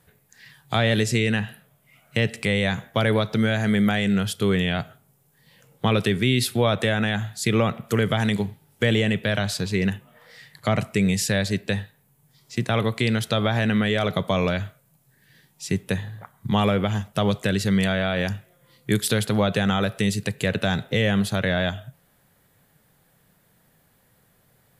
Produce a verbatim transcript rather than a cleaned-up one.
ajeli siinä hetken ja pari vuotta myöhemmin mä innostuin ja mä aloitin viisivuotiaana ja silloin tuli vähän niin kuin veljeni perässä siinä kartingissa ja sitten siitä alkoi kiinnostaa vähän enemmän jalkapalloa ja sitten mä aloin vähän tavoitteellisemmin ajaa ja yksitoistavuotiaana alettiin sitten kiertää E M-sarjaa ja